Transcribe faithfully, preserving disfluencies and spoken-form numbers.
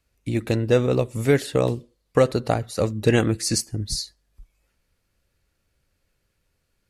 You can develop virtual prototypes of dynamic systems.